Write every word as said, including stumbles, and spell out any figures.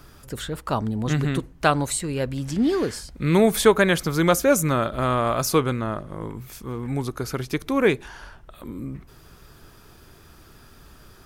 Остывшая в камне. Может mm-hmm. быть, тут оно все и объединилось? Ну, все, конечно, взаимосвязано, особенно музыка с архитектурой.